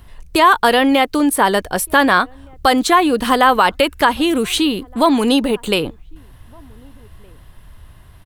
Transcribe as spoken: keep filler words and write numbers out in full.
त्या अरण्यातून चालत असताना पंचायुधाला वाटेत काही ऋषी व मुनी भेटले.